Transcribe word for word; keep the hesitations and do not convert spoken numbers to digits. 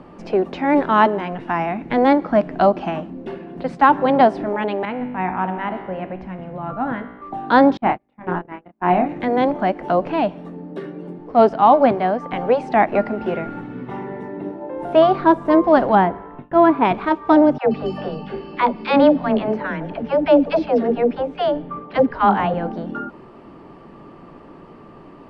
to turn on magnifier and then click OK. To stop Windows from running magnifier automatically every time you log on, uncheck Turn on magnifier and then click OK. Close all windows and restart your computer. See how simple it was? Go ahead, have fun with your P C. At any point in time, if you face issues with your P C, just call iYogi.